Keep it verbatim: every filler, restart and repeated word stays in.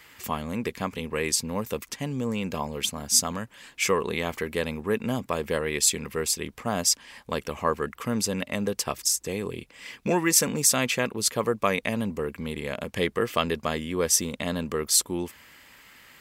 filing, the company raised north of ten million dollars last summer, shortly after getting written up by various university press like the Harvard Crimson and the Tufts Daily. More recently, SciChat was covered by Annenberg Media, a paper funded by U S C Annenberg School